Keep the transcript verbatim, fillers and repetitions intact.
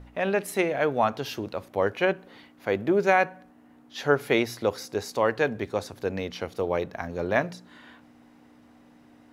And let's say I want to shoot a portrait. If I do that, her face looks distorted because of the nature of the wide-angle lens.